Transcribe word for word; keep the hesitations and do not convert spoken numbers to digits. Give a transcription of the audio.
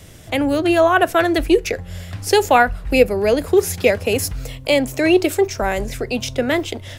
and will be a lot of fun in the future. So far, we have a really cool staircase and three different shrines for each dimension,